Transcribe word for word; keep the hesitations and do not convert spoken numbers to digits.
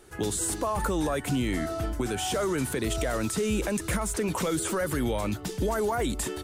will sparkle like new. With a showroom finish guarantee and custom close for everyone. Why wait?